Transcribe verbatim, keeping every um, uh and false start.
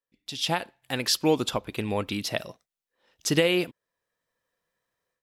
to chat and explore the topic in more detail. Today,